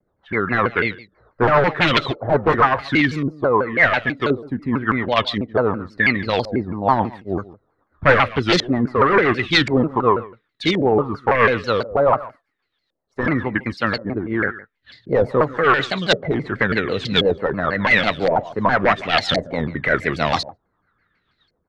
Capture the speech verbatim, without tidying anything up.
here nowadays. They're all kind of had big off seasons, so yeah, I think those two teams are going to be watching each other in the standings all season long for playoff positioning. So it really is a huge win for the T-Wolves as far as uh, playoff standings will be concerned at the end of the year. Yeah, so for some of the Pacer fans that are listening to this right now, they might have watched, they might have watched last night's game because there was no